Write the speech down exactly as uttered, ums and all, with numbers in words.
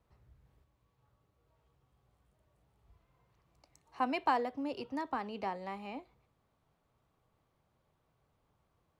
हमें पालक में इतना पानी डालना है